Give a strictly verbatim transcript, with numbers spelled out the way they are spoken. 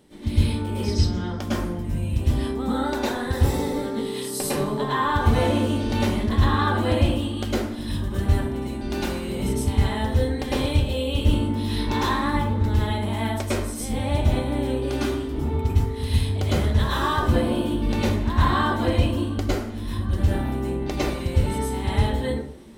It's my only one. So I wait and I wait, but nothing is happening. I might have to take, and I wait and I wait, but nothing is happening.